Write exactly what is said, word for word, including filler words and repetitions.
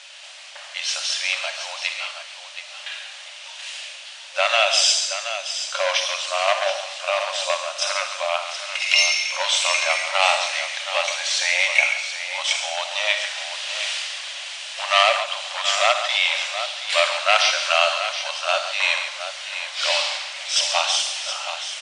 iza svima ljudima. Danas, danas, kao što znamo, pravoslavna crkva proslavlja praznik Vaskrsenja Gospodnjeg, u narodu poznatijim, bar u našem narodu poznatijim, kao Spasnica.